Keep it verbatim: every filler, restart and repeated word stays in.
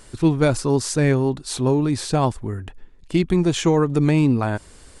The little vessel sailed slowly southward, keeping the shore of the mainland.